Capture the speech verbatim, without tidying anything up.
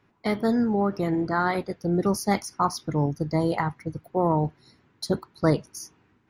Evan Morgan died at the Middlesex Hospital the day after the quarrel took place.